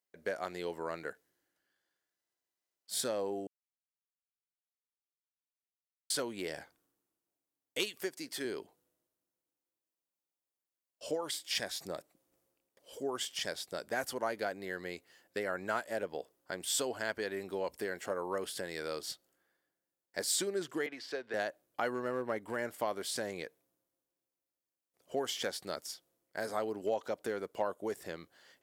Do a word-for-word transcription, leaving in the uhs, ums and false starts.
I'd bet on the over-under. So, so yeah. eight fifty-two. Horse chestnut. Horse chestnut. That's what I got near me. They are not edible. I'm so happy I didn't go up there and try to roast any of those. As soon as Grady said that, I remember my grandfather saying it. Horse chestnuts. As I would walk up there to the park with him